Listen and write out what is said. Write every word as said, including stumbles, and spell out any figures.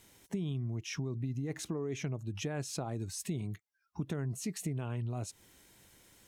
theme, which will be the exploration of the jazz side of Sting, who turned sixty-nine last